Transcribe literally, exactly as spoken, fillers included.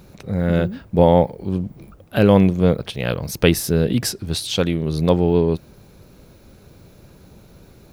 mhm. bo Elon, znaczy nie Elon, SpaceX wystrzelił znowu